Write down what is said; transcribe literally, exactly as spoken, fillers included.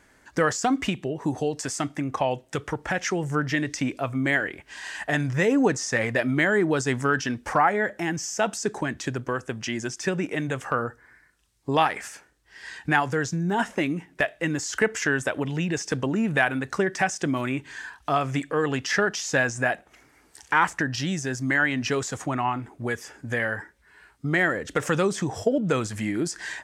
There are some people who hold to something called the perpetual virginity of Mary, and they would say that Mary was a virgin prior and subsequent to the birth of Jesus till the end of her life. Now, there's nothing that in the scriptures that would lead us to believe that, and the clear testimony of the early church says that after Jesus, Mary and Joseph went on with their marriage. But for those who hold those views,